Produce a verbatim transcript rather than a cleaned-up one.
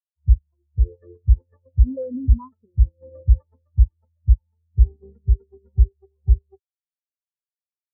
Learning market.